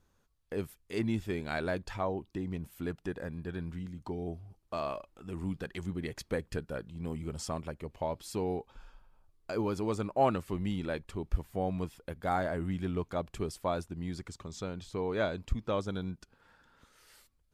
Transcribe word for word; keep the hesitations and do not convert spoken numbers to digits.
if anything, I liked how Damien flipped it and didn't really go uh, the route that everybody expected, that, you know, you're going to sound like your pops. So it was it was an honor for me, like, to perform with a guy I really look up to as far as the music is concerned. So yeah, in two thousand